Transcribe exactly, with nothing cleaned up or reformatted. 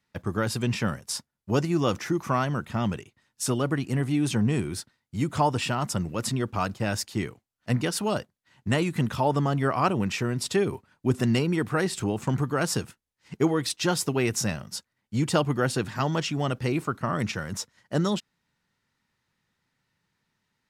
At Progressive Insurance, whether you love true crime or comedy, celebrity interviews or news, you call the shots on what's in your podcast queue. And guess what? Now you can call them on your auto insurance too with the Name Your Price tool from Progressive. It works just the way it sounds. You tell Progressive how much you want to pay for car insurance, and they'll